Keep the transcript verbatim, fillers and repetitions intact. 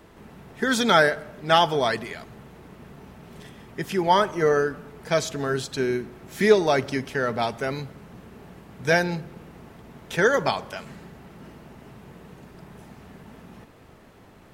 Here's a novel idea. If you want your customers to feel like you care about them, then care about them.